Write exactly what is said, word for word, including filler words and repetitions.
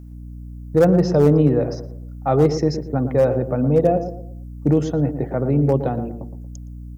Grandes avenidas, a veces flanqueadas de palmeras, cruzan este jardín botánico.